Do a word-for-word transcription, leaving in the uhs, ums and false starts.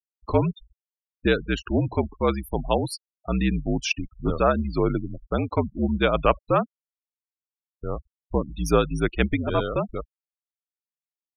kommt, der, der Strom kommt quasi vom Haus an den Bootssteg, wird ja. da in die Säule gemacht. Dann kommt oben der Adapter, ja, von dieser, dieser Camping-Adapter. Ja, ja, ja.